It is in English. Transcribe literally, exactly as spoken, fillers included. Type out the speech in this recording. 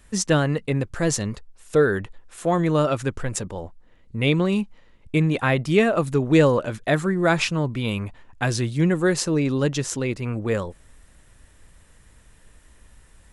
is done in the present, third, formula of the principle, namely, in the idea of the will of every rational being as a universally legislating will.